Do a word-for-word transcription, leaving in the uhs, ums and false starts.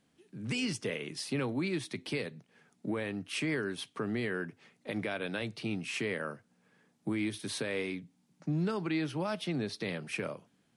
these days, you know, we used to kid when Cheers premiered and got a nineteen share. We used to say, nobody is watching this damn show.